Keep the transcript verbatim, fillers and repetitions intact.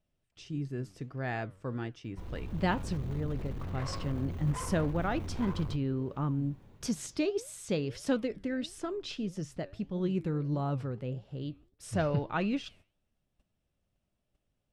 cheeses to grab for my cheese plate? That's a really good question. And so what I tend to do um, to stay safe, so there, there are some cheeses that people either love or they hate. So I usually